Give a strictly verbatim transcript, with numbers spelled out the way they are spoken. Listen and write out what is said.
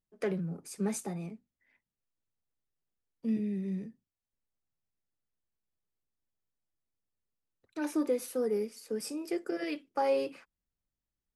ったりもしましたね。うんうん。あ、そうです、そうです。そう、新宿いっぱい